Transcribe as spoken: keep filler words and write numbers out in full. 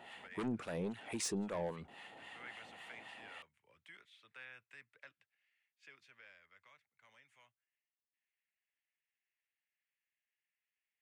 Gwynplaine hastened on. Det var ikke så fancy og, og dyrt, så der, det alt ser ud til at være, være godt. Man kommer ind for.